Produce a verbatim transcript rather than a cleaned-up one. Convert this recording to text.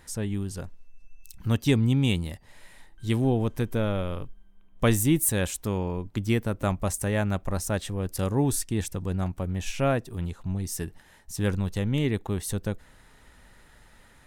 Союза. Но тем не менее, его вот эта позиция, что где-то там постоянно просачиваются русские, чтобы нам помешать, у них мысль свернуть Америку и все так.